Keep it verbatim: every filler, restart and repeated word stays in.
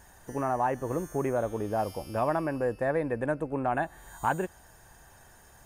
உண்டான வாய்ப்புகளும் கூடி வரக்கூடியதாக இருக்கும். கவனம் என்பது தேவை. இந்த தினத்துக்குண்டான அதிர்